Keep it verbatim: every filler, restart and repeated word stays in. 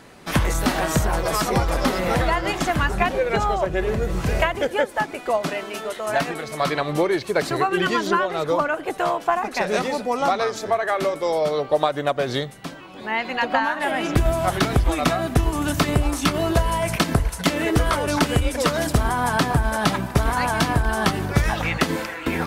Για μας κάτι πιο, κάτι πιο στατικό, βρε Νίκο, τώρα. Για την Σταματίνα μου μπορείς, κοίταξε. Σου κόβει να μας βάλεις χορό και το παράκαλο. Βάλε σε παρακαλώ το κομμάτι να παίζει. Ναι, δυνατά. Χαμηλώνεις γόνατα.